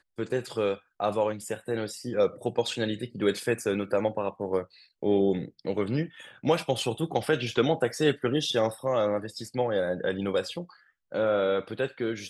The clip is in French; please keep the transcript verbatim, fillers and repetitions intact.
peut-être, heu, avoir une certaine aussi, heu, proportionnalité qui doit être faite, heu, notamment par rapport, heu, aux, mmh, aux revenus. Moi, je pense surtout qu'en fait, justement, taxer les plus riches, c'est un frein à l'investissement et à à l'innovation. Heu, peut-être que